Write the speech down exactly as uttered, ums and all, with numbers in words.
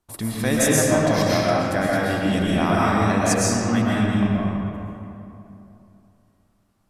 Auf dem Felsen der Mottostadt galt Lilienlage als uneinnehmbar.